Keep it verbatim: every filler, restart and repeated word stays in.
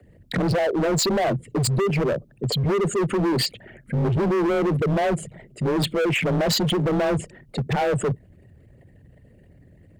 Comes out once a month. It's digital. It's beautifully produced. From the Hebrew word of the month to the inspirational message of the month to powerful